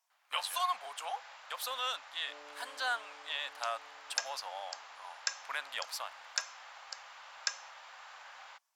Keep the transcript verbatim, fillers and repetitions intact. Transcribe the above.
엽서는 뭐죠? 엽서는 이 한 장에 다 적어서 어, 보내는 게 엽서 아닙니까?